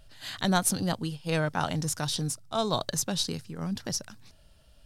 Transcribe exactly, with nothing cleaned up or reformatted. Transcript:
And that's something that we hear about in discussions a lot, especially if you're on Twitter.